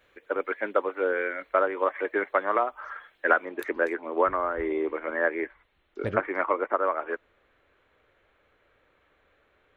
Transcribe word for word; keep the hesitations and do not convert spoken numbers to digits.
que representa pues eh, estar aquí con la selección española. El ambiente siempre aquí es muy bueno y pues venir aquí es Pero... casi mejor que estar de vacaciones.